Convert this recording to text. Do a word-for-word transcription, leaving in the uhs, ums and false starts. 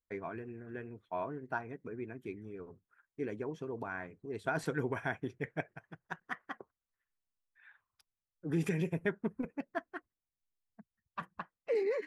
họ lên lên khỏi lên tay hết, bởi vì nói chuyện nhiều, với lại giấu sổ đầu bài, với lại xóa sổ đầu bài. Ghi tên em.